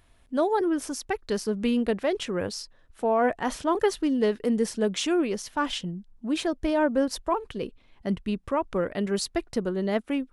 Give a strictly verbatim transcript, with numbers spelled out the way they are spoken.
No one will suspect us of being adventurous, for as long as we live in this luxurious fashion, we shall pay our bills promptly and be proper and respectable in every